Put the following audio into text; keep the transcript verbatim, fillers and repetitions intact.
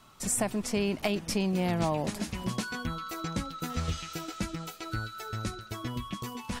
to seventeen, eighteen year old.